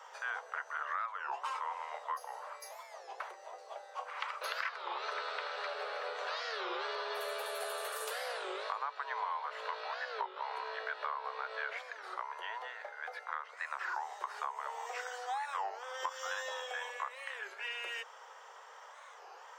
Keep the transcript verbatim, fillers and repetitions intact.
Все прибежали к аукционному вагону. Она понимала, что будет попом, не питала надежд и сомнений, ведь каждый нашел бы самый лучший свой дом в последний день подписи.